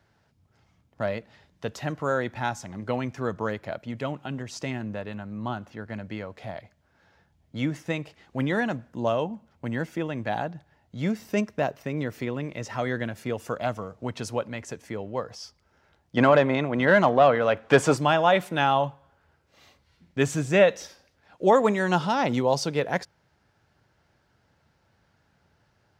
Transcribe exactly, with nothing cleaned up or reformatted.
right? The temporary passing, I'm going through a breakup. You don't understand that in a month you're going to be okay. You think, when you're in a low, when you're feeling bad, you think that thing you're feeling is how you're going to feel forever, which is what makes it feel worse. You know what I mean? When you're in a low, you're like, this is my life now. This is it. Or when you're in a high, you also get extra.